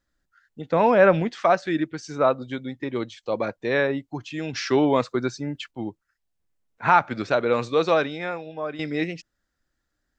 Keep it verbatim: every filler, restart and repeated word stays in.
Então era muito fácil ir para esses lados de- do interior de Taubaté e curtir um show, umas coisas assim, tipo, rápido, sabe? Eram umas duas horinhas, uma horinha e meia, a gente